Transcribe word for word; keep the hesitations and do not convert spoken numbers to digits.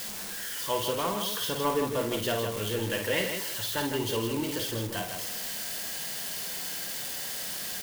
Els avals que s'aproven per mitjà del present decret estan dins el límit esmentat.